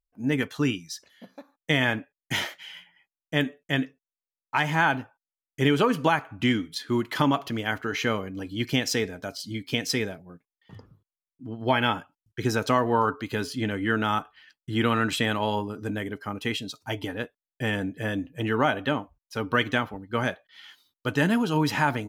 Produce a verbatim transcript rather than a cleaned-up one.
nigga, please. and, and, and I had, and it was always black dudes who would come up to me after a show and like, you can't say that. That's, you can't say that word. Why not? Because that's our word, because, you know, you're not, you don't understand all the, the negative connotations. I get it. And, and, and you're right. I don't. So break it down for me. Go ahead. But then I was always having